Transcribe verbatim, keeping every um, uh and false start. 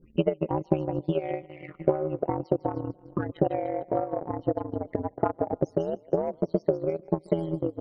either you answering them here, or you've answered them on Twitter, or you've answered them in like a proper episode, or if it's just a weird question